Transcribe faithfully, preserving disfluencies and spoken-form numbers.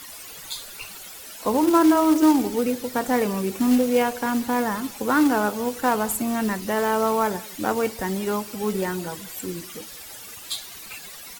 Obumma n'obuzungu buli ku katale mu bitundu bya Kampala kubanga abavubuka abasinga naddala abawala babwettanira okubulya nga busiike.